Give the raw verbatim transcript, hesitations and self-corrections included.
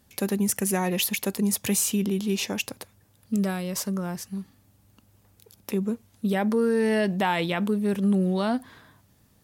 что-то не сказали, что что-то не спросили или еще что-то. Да, я согласна. Ты бы? Я бы, да, я бы вернула,